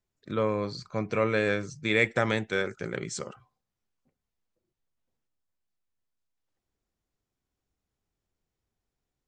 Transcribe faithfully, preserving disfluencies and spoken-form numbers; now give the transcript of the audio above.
los controles directamente del televisor.